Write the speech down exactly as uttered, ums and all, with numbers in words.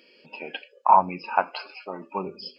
armies had to throw bullets